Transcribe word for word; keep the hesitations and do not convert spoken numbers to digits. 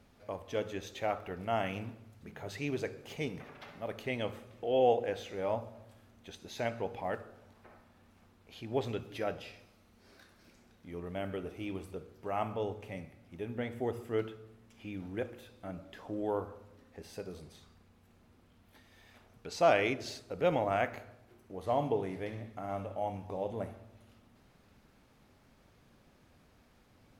of Judges chapter nine, because he was a king, not a king of all Israel, just the central part. He wasn't a judge. You'll remember that he was the bramble king. He didn't bring forth fruit. He ripped and tore his citizens. Besides, Abimelech was unbelieving and ungodly.